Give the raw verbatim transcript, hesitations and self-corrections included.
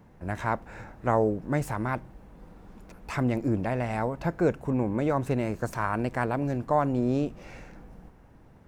นะครับเราไม่สามารถทำอย่างอื่นได้แล้วถ้าเกิดคุณหนุ่มไม่ยอมเซ็นเอกสารในการรับเงินก้อนนี้